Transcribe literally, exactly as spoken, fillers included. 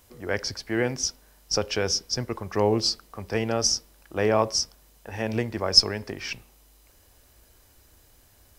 U X experience, such as simple controls, containers, layouts, and handling device orientation.